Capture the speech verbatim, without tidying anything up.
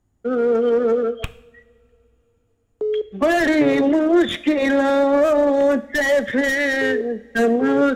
बड़ी मुश्किलों से फिर